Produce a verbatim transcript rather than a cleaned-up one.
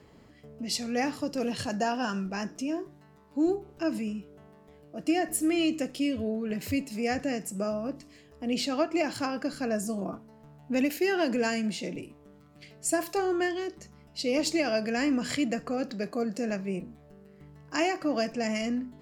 ושולח אותו לחדר האמבטיה, הוא אבי. אותי עצמי תכירו לפי טביעת האצבעות הנשארות לי אחר כך על הזרוע, ולפי הרגליים שלי. סבתא אומרת שיש לי הרגליים הכי דקות בכל תל אביב. איה קוראת להן